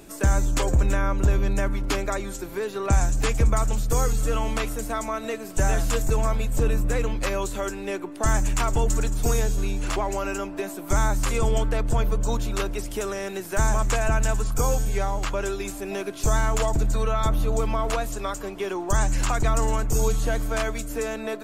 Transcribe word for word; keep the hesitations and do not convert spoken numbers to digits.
Sides was broke, but now I'm living everything I used to visualize. Thinking about them stories still don't make sense how my niggas died. That shit still haunt me to this day, them L's hurt a nigga pride. How both of the twins leave, while one of them didn't survive. Still want that point for Gucci, look, it's killing in his eyes. My bad I never scope y'all, but at least a nigga tried. Walking through the option with my West and I couldn't get a ride. I gotta run through a check for every tear nigga